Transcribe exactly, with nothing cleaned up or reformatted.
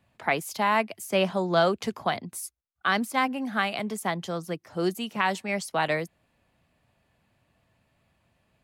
price tag, say hello to Quince. I'm snagging high-end essentials like cozy cashmere sweaters.